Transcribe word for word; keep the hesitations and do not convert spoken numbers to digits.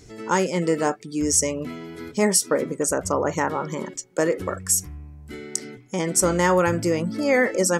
I ended up using hairspray because that's all I had on hand, but it works. And so now what I'm doing here is I'm